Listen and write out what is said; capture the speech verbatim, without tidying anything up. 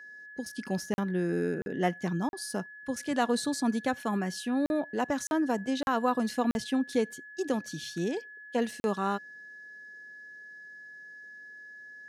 pour ce qui concerne le, l'alternance. Pour ce qui est de la ressource handicap formation, la personne va déjà avoir une formation qui est identifiée, qu'elle fera